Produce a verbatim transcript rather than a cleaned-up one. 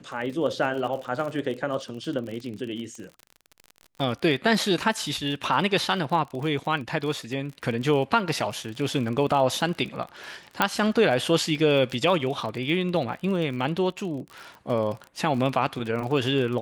爬一座山，然后爬上去可以看到城市的美景这个意思。呃，对，但是它其实爬那个山的话，不会花你太多时间，可能就半个小时，就是能够到山顶了。它相对来说是一个比较友好的一个运动啊，因为蛮多住呃像我们法土的人或者是